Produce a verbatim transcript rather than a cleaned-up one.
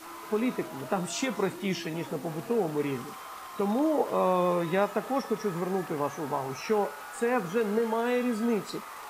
політиками. Там ще простіше, ніж на побутовому рівні. Тому е, я також хочу звернути вашу увагу, що це вже немає різниці.